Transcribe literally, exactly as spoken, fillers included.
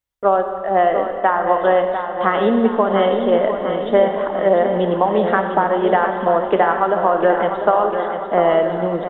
راز در واقع تعیین میکنه که چه مینیمومی هست برای دستمزد که در حال حاضر امسال نوزده